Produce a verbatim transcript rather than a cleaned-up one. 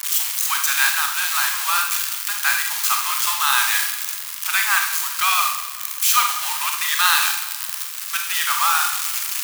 ควรจะแนะนำได้ไหมเพราะว่าตั้งแต่ที่ผมขับรถเข้ามาเนี่ยพนักงานทุกคนก็ก็โบกรถดีมากอ่ะมันดีแบบว่า